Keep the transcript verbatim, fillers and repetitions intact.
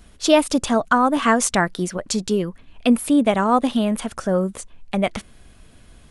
She has to tell all the house darkies what to do and see that all the hands have clothes and that the